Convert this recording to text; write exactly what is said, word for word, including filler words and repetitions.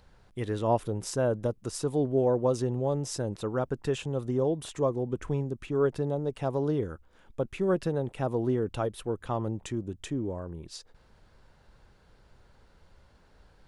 It is often said that the Civil War was in one sense a repetition of the old struggle between the Puritan and the Cavalier, but Puritan and Cavalier types were common to the two armies.